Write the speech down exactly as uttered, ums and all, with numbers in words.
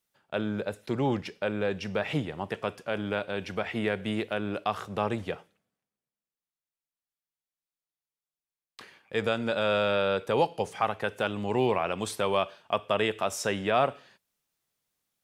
الثلوج الجباحية، منطقة الجباحية بالأخضرية. إذن توقف حركة المرور على مستوى الطريق السيار